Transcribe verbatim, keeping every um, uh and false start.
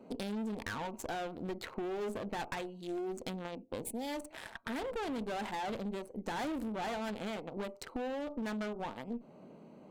ins and outs of the tools that I use in my business, I'm going to go ahead and just dive right on in with tool number one.